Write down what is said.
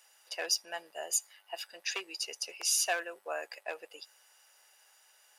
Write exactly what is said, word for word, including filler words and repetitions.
Toes members have contributed to his solo work over the years.